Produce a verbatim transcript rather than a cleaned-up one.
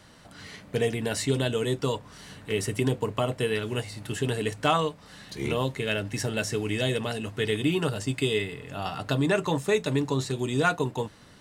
peregrinación a Loreto eh, se tiene por parte de algunas instituciones del Estado, sí, ¿no? que garantizan la seguridad y demás de los peregrinos, así que a, a caminar con fe y también con seguridad, con, con